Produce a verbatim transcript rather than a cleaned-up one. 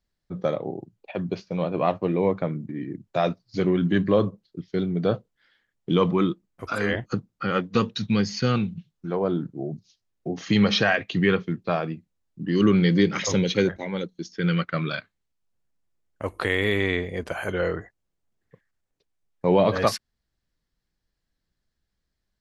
انت لو تحب استنوا هتبقى عارفه، اللي هو كان بي... بتاع There Will Be Blood، الفيلم ده اللي هو بيقول I, اوكي. I adopted my son، اللي هو ال... و- وفي مشاعر كبيرة في البتاع دي. بيقولوا إن دي أحسن مشاهد اوكي. اتعملت في السينما كاملة يعني. اوكي، ايه ده حلو قوي. هو أكتر نايس.